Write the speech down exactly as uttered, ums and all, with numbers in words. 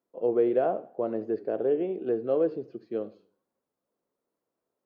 Obeirà quan es descarregui les noves instruccions.